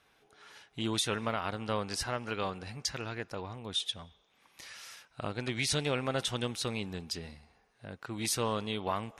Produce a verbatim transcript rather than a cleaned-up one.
이 옷이 얼마나 아름다운데 사람들 가운데 행차를 하겠다고 한 것이죠. 아, 근데 위선이 얼마나 전염성이 있는지, 그 위선이 왕,